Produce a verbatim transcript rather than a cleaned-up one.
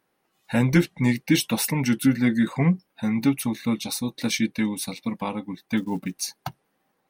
Хандивт нэгдэж тусламж үзүүлээгүй хүн хандив цуглуулж асуудлаа шийдээгүй салбар бараг үлдээгүй биз.